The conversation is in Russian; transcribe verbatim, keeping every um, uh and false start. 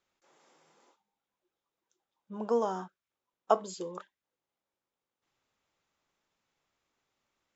мгла обзор